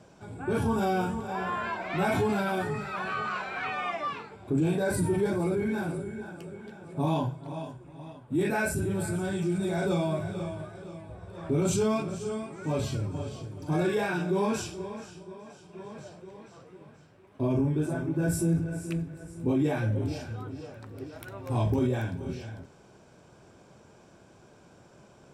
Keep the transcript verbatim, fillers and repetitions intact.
بخونم نخونم کجا این دست تو بیار بالا ببینم. آه یه دست دیگه مثل من اینجوری نگه دار. درست شد؟ باشه. حالا یه انگشت آروم بزن رو دست با یه انگشت. ها با یه انگشت